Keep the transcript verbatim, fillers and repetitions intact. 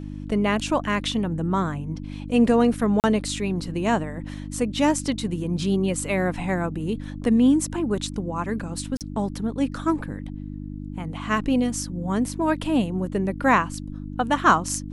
The natural action of the mind, in going from one extreme to the other, suggested to the ingenious heir of Harrowby the means by which the water ghost was ultimately conquered, and happiness once more came within the grasp of the house